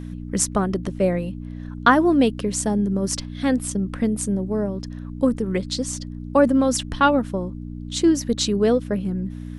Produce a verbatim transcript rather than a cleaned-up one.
responded the fairy. "I will make your son the most handsome prince in the world, or the richest, or the most powerful. Choose which you will for him."